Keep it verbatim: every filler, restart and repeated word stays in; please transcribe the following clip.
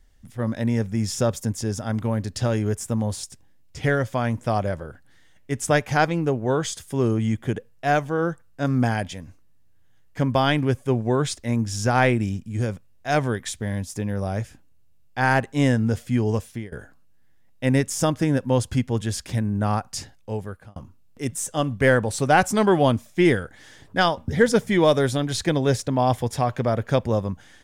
from any of these substances, I'm going to tell you it's the most terrifying thought ever. It's like having the worst flu you could ever imagine, combined with the worst anxiety you have ever experienced in your life. Add in the fuel of fear. And it's something that most people just cannot overcome. It's unbearable. So that's number one, fear. Now, here's a few others. I'm just going to list them off. We'll talk about a couple of them.